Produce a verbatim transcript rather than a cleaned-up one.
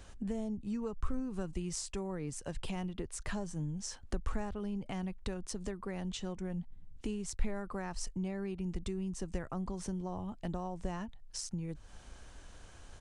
Then you approve of these stories of candidates' cousins, the prattling anecdotes of their grandchildren, these paragraphs narrating the doings of their uncles-in-law, and all that? Sneered.